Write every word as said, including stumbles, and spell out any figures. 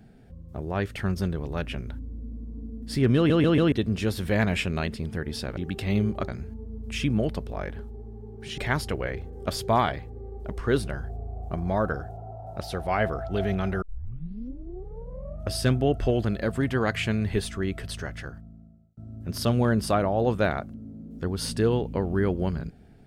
a life turns into a legend. See, Amelia didn't just vanish in nineteen thirty-seven. She became a... She multiplied. She castaway, a spy, a prisoner, a martyr, a survivor living under... A symbol pulled in every direction history could stretch her. And somewhere inside all of that, there was still a real woman.